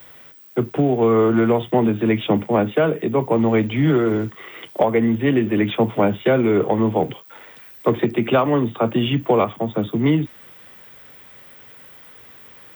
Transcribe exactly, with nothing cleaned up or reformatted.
pour euh, le lancement des élections provinciales, et donc on aurait dû euh, organiser les élections provinciales euh, en novembre. Donc c'était clairement une stratégie pour la France insoumise.